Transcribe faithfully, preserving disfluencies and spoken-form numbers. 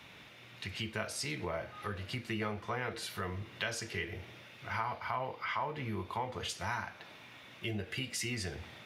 to keep that seed wet or to keep the young plants from desiccating. How, how, how do you accomplish that in the peak season?